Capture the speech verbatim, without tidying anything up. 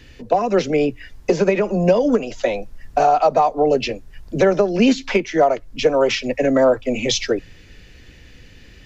What bothers me is that they don't know anything uh, about religion. They're the least patriotic generation in American history.